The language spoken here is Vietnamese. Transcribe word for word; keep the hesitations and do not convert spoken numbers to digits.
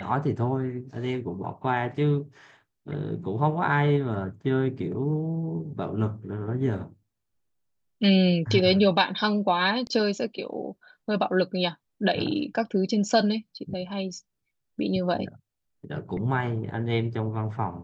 nhỏ thì thôi anh em cũng bỏ qua chứ ờ, cũng không có ai mà chơi kiểu bạo lực nữa giờ. Ừ, chị thấy nhiều bạn hăng quá ấy, chơi sẽ kiểu hơi bạo lực nhỉ, đẩy các thứ trên sân ấy, chị thấy hay bị như vậy. Dạ, cũng may anh em trong văn phòng